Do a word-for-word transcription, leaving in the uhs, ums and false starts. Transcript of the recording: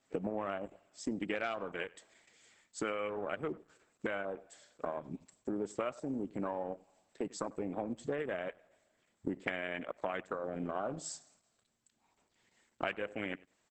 the more I seem to get out of it. So I hope that um, through this lesson, we can all take something home today that we can apply to our own lives. I definitely